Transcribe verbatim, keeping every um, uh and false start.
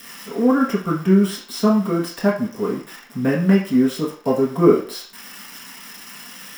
In order to produce some goods technically, men make use of other goods.